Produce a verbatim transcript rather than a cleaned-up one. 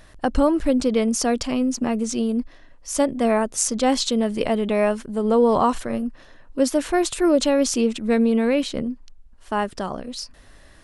A poem printed in Sartain's magazine, sent there at the suggestion of the editor of The Lowell Offering, was the first for which I received remuneration, five dollars.